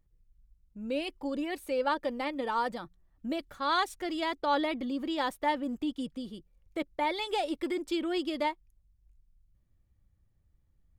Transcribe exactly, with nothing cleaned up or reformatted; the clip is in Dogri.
में कूरियर सेवा कन्नै नराज आं। में खास करियै तौले डलीवरी आस्तै विनती कीती ही, ते पैह्लें गै इक दिन चिर होई गेदा ऐ!